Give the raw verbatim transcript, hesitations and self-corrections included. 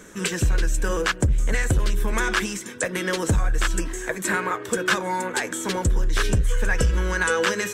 You just understood, and that's only for my peace. Back then it was hard to sleep. Every time I put a cover on, like someone put the sheet. Feel like even when I win this